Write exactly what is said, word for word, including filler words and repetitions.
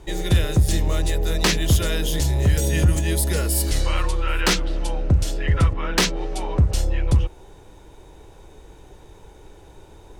Из грязи монета не решает жизнь, не верьте люди в сказки. Пару зарядов в ствол, всегда пали в упор. Не нужен